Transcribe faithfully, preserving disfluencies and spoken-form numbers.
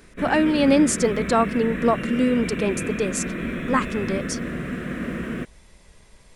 For only an instant the darkening block loomed against the disk, blackened it.